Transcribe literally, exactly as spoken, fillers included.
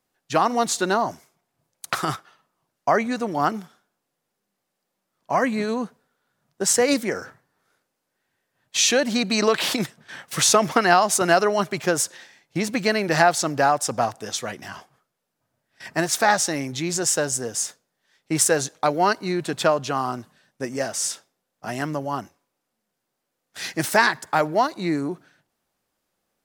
John wants to know, are you the one? Are you the Savior? Should he be looking for someone else, another one? Because he's beginning to have some doubts about this right now. And it's fascinating. Jesus says this. He says, I want you to tell John that yes, I am the one. In fact, I want you